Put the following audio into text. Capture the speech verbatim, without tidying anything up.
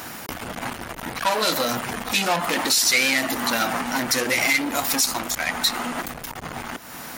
However, he opted to stay at the club until the end of his contract.